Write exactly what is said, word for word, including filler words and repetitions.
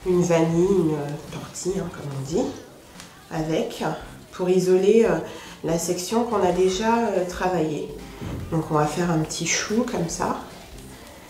une vanille, une tortille, hein, comme on dit, avec, pour isoler euh, la section qu'on a déjà euh, travaillée. Donc on va faire un petit chou comme ça.